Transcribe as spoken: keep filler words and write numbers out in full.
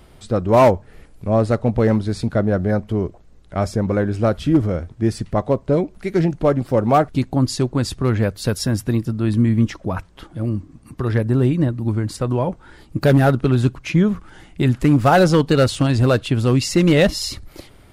estadual, nós acompanhamos esse encaminhamento à Assembleia Legislativa desse pacotão. O que, que a gente pode informar? O que aconteceu com esse projeto setecentos e trinta de dois mil e vinte e quatro? É um projeto de lei, né, do governo estadual, encaminhado pelo Executivo. Ele tem várias alterações relativas ao I C M S,